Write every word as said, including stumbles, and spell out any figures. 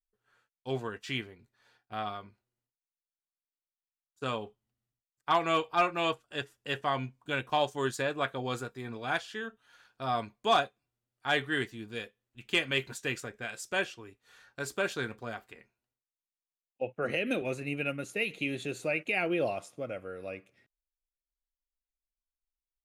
overachieving. Um, so I don't know. I don't know if, if, if I'm going to call for his head like I was at the end of last year. Um, but I agree with you that you can't make mistakes like that, especially, especially in a playoff game. Well, for him, it wasn't even a mistake. He was just like, yeah, we lost, whatever. Like,